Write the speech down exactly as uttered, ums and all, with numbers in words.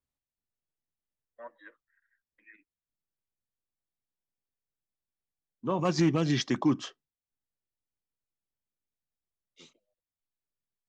Comment dire? Non, vas-y, vas-y, je t'écoute.